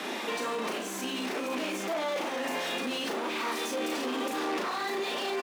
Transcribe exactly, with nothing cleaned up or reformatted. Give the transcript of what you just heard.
Don't we see who is better? We don't have to be one in